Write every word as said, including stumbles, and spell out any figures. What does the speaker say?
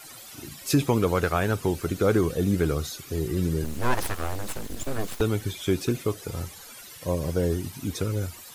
tidspunkter, hvor det regner på, for det gør det jo alligevel også øh, indimellem. Når det så regner, så, så er det et sted, man kan søge tilflugt og, og, og være i, i tørvejr.